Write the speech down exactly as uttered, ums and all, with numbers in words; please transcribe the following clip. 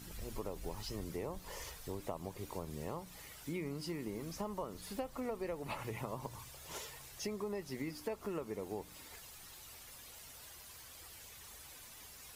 해보라고 하시는데요. 이것도 안 먹힐 것 같네요. 이은실님 삼 번 수다클럽이라고 말해요. 친구네 집이 수다클럽이라고.